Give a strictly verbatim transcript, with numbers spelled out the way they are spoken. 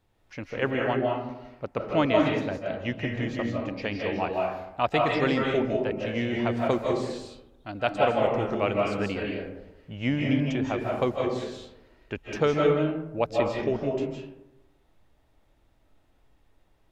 for everyone, but the point is, is that you can do something to change your life. Now, I think it's really important that you have focus, and that's what I want to talk about in this video. You need to have focus, determine what's important,